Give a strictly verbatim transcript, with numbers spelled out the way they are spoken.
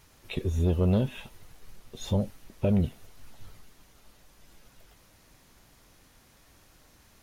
zéro neuf, cent Pamiers